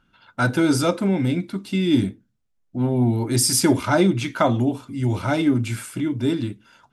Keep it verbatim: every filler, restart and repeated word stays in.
Até o exato momento que o, esse seu raio de calor e o raio de frio dele